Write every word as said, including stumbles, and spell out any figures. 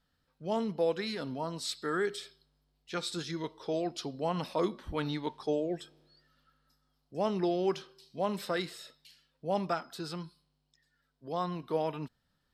One body and one Spirit, just as you were called to one hope when you were called. One Lord, one faith, one baptism, one God and